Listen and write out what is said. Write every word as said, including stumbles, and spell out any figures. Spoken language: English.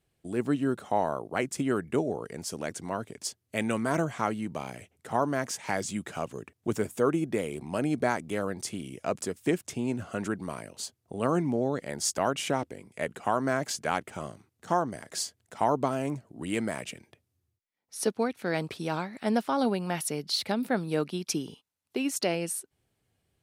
Deliver your car right to your door in select markets. And no matter how you buy, CarMax has you covered with a thirty-day money-back guarantee up to fifteen hundred miles. Learn more and start shopping at CarMax dot com. CarMax, car buying reimagined. Support for N P R and the following message come from Yogi Tea. These days,